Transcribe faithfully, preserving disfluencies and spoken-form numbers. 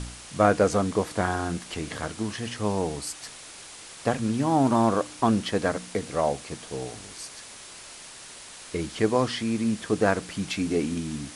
بعد از آن گفتند که ای خرگوش چست، در میان آر آنچه در ادراک توست. ای که با شیری تو در پیچیده ای،